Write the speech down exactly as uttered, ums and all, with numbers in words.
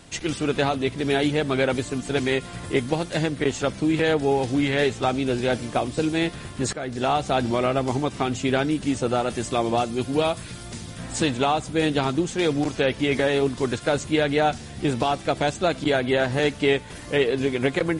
मुश्किल सूरत हाल देखने में आई है, मगर अब इस सिलसिले में एक बहुत अहम पेशरफ्त हुई है। वो हुई है इस्लामी नजरियाती काउंसिल में, जिसका इजलास आज मौलाना मोहम्मद खान शीरानी की सदारत इस्लामाबाद में हुआ। इस इजलास में जहां दूसरे अमूर तय किए गए, उनको डिस्कस किया गया। इस बात का फैसला किया गया है कि रिकमेंड